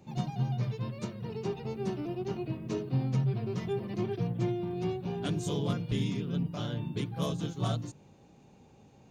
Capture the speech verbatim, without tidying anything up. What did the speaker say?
And so I'm feeling fine because there's lots